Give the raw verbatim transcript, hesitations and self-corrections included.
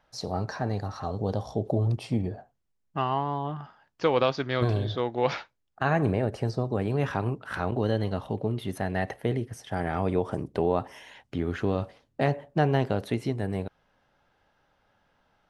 喜欢看那个韩国的后宫剧。啊，这我倒是没有听嗯。说过。啊，你没有听说过？因为韩韩国的那个后宫剧在 Netflix 上，然后有很多，比如说，哎，那那个最近的那个。